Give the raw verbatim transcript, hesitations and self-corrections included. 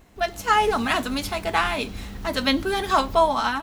มันใช่หรอมันอาจจะไม่ใช่ก็ได้อาจจะเป็นเพื่อนเขาเปล่าวะ